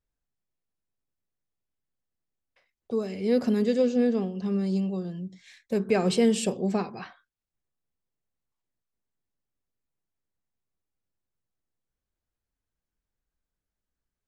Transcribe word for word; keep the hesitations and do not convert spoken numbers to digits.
对，因为可能这就是那种他们英国人的表现手法吧。